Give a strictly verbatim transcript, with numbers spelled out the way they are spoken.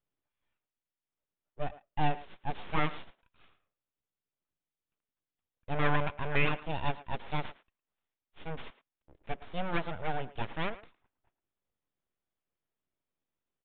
But as, as such, you know, in America, as, as just, since the team wasn't really different,